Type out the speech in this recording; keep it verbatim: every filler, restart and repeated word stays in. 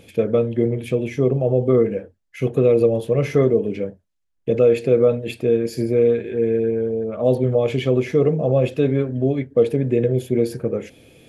İşte ben gönüllü çalışıyorum ama böyle. Şu kadar zaman sonra şöyle olacak. Ya da işte ben işte size e, az bir maaşa çalışıyorum ama işte bir, bu ilk başta bir deneme süresi kadar.